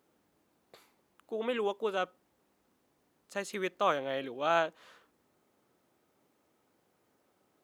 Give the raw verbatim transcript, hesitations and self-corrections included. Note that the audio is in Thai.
กูไม่รู้ว่ากูจะใช้ชีวิตต่อยังไงหรือว่า